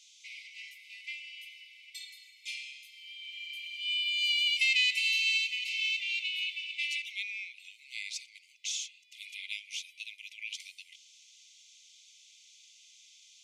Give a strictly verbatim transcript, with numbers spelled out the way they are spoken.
set minuts, trenta graus de temperatura als setanta graus.